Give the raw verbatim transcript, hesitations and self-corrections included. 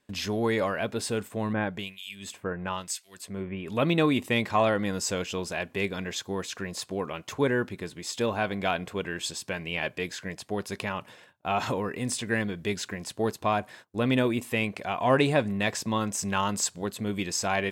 enjoy our episode format being used for a non-sports movie. Let me know what you think. Holler at me on the socials at big underscore screen sport on Twitter, because we still haven't gotten Twitter to suspend the at big screen sports account, uh, or Instagram at big screen sports pod. Let me know what you think. I already have next month's non-sports movie decided.